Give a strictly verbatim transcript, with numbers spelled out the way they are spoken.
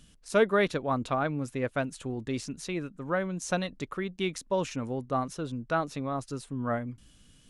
So great at one time was the offence to all decency that the Roman Senate decreed the expulsion of all dancers and dancing masters from Rome.